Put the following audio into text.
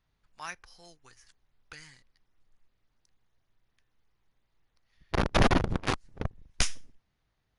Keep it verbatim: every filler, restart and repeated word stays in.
My pole was bent.